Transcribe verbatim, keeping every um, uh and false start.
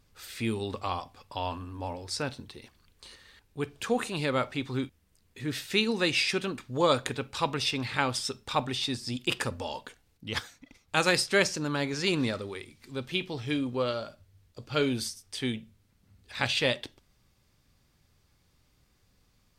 fueled up on moral certainty. We're talking here about people who, who feel they shouldn't work at a publishing house that publishes the Ichabod. Yeah. As I stressed in the magazine the other week, the people who were opposed to Hachette